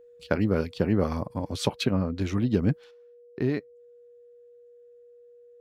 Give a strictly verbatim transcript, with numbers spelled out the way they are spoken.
qui arrive à, qui arrive à, à sortir un, des jolis gamets. Et